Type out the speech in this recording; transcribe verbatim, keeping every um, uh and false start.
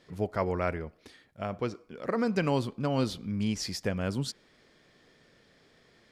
vocabulario. Uh, pues realmente no es, no es mi sistema, es un